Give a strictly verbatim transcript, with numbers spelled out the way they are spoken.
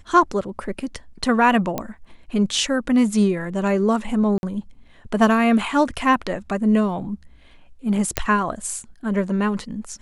Hop, little cricket, to Ratibor, and chirp in his ear that I love him only, but that I am held captive by the gnome in his palace under the mountains.